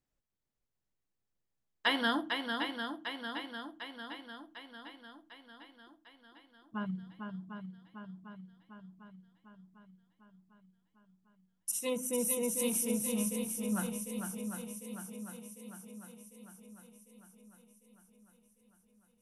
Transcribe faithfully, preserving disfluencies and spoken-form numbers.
Ai não, ai não, ai não, ai não, ai não, ai não, ai não, ai não, ai não, ai não, ai não, ai não, ai não, ai não, ai não, ai não, ai não, ai não. Sim, sim, sim, sim, sim, sim, sim, sim, lá, lá, lá, lá, lá, lá, lá, lá, lá, lá, lá, lá, lá, lá.